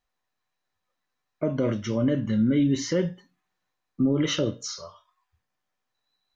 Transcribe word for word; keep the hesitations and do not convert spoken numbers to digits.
Ad rǧuɣ nadam ma yusa-d, ma ulac ad ṭṭseɣ.